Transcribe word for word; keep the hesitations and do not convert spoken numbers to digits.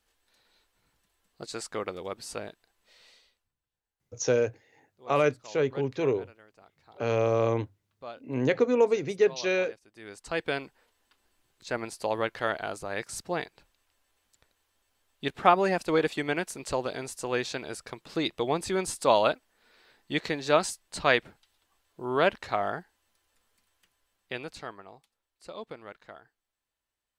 Let's just go to the website. Ale třeba i kulturu. Uh, jako bylo vidět, že... gem install Redcar as I explained. You'd probably have to wait a few minutes until the installation is complete, but once you install it, you can just type Redcar in the terminal to open Redcar.